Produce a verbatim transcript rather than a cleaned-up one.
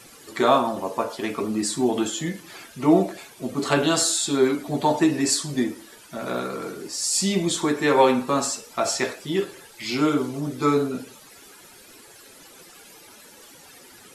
cas, on ne va pas tirer comme des sourds dessus, donc on peut très bien se contenter de les souder. Euh, si vous souhaitez avoir une pince à sertir, je vous donne